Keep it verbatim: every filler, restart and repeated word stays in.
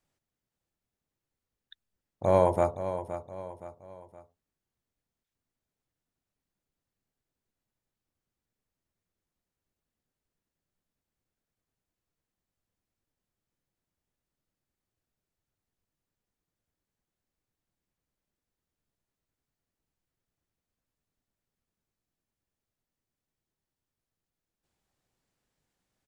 اه فاهم.